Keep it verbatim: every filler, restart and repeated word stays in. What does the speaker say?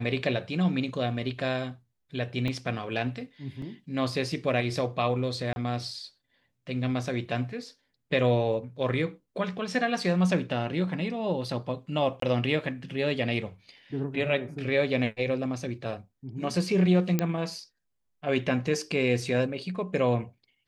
América Latina o mínimo de América Latina hispanohablante. Uh-huh. No sé si por ahí Sao Paulo sea más, tenga más habitantes, pero, o Río, ¿cuál, cuál será la ciudad más habitada? ¿Río de Janeiro o Sao Paulo? No, perdón, Río, Río de Janeiro. Yo creo que Río, Río, sí. Río de Janeiro es la más habitada. Uh-huh. No sé si Río tenga más habitantes que Ciudad de México, pero